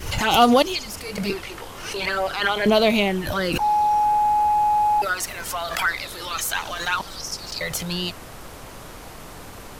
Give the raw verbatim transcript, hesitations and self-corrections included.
On one hand, it's good to be with people, you know, and on another hand, like, I was gonna fall apart if we lost that one. That one was too dear to me.